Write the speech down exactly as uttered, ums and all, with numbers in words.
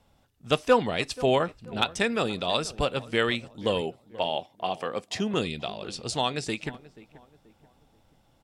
the film rights for not ten million dollars, but a very low ball offer of two million dollars, as long as they can